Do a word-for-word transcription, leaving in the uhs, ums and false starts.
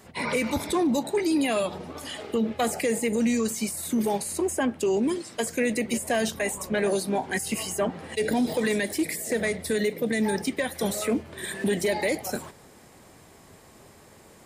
Et pourtant, beaucoup l'ignorent. Donc, parce qu'elles évoluent aussi souvent sans symptômes, parce que le dépistage reste malheureusement insuffisant. Les grandes problématiques, ça va être les problèmes d'hypertension, de diabète.